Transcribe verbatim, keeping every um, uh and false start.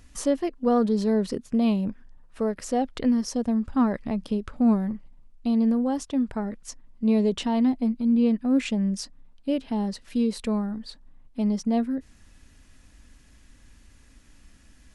The Pacific well deserves its name, for except in the southern part at Cape Horn, and in the western parts, near the China and Indian Oceans, it has few storms, and is never